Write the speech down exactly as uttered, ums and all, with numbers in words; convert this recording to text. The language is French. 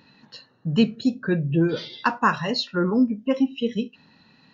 Des pics de apparaissent le long du périphérique.